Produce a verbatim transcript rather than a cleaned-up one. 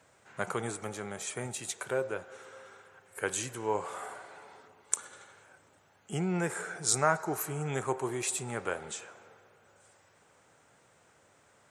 Na koniec będziemy święcić kredę, kadzidło. Innych znaków i innych opowieści nie będzie.